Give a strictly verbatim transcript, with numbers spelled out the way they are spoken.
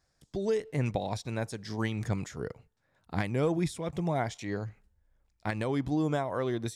split in Boston, that's a dream come true. I know we swept them last year. I know we blew them out earlier this